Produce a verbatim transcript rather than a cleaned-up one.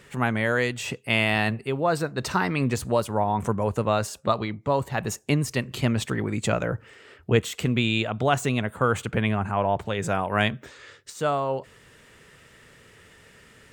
for my marriage, and it wasn't, the timing just was wrong for both of us, but we both had this instant chemistry with each other, which can be a blessing and a curse depending on how it all plays out, right? So